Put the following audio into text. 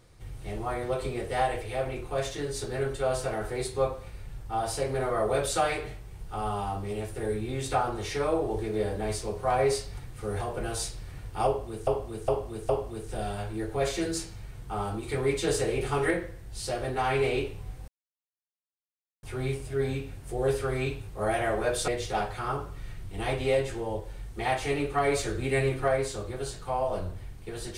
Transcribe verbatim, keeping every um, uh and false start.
And while you're looking at that, if you have any questions, submit them to us on our Facebook uh, segment of our website. Um, and if they're used on the show, we'll give you a nice little prize for helping us out with out with out with out with uh, your questions. Um, you can reach us at eight hundred, seven nine eight, three three four three or at our website edge dot com. And IDEdge will match any price or beat any price, so give us a call and give us a